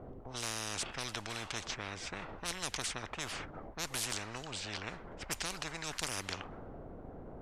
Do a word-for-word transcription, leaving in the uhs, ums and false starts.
una spirale de bună-infecțioasă, în aproximativ opt zile, nouă zile, spitalul devine operabil.